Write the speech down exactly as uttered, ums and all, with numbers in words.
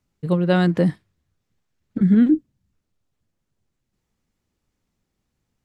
completamente. Ujú.